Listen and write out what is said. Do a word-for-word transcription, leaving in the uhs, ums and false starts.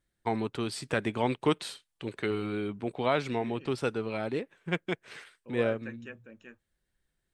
En moto aussi, t'as des grandes côtes, donc euh, bon courage, mais en moto, Oui. ça devrait aller. Mais Ouais, euh, t'inquiète, t'inquiète.